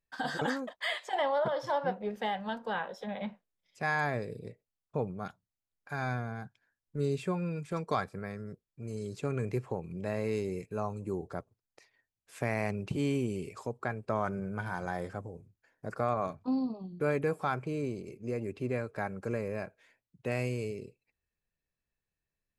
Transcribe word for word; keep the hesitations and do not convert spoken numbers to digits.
แสดงว่าเราชอบแบบมีแฟนมากกว่าใช่ไหมใช่ผมอ่ะอ่ามีช่วงช่วงก่อนใช่ไหมมีช่วงหนึ่งที่ผมได้ลองอยู่กับแฟนที่คบกันตอนมหาลัยครับผมแล้วก็อืมด้วยด้วยความที่เรียนอยู่ที่เดียวกันก็เลยแบบได้